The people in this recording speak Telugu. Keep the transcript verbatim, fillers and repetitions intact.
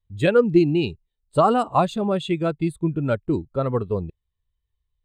జనం దీన్ని చాలా ఆషామాషీగా తీసుకుంటున్నట్టు కనబడుతోంది.